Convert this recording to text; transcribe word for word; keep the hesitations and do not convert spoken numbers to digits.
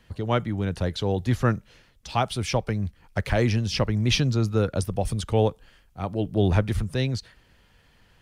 It won't be winner takes all. Different types of shopping occasions, shopping missions, as the as the boffins call it, uh, will will have different things.